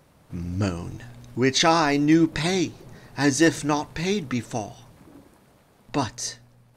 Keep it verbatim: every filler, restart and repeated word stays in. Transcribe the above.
moan, which I knew pay, as if not paid before. But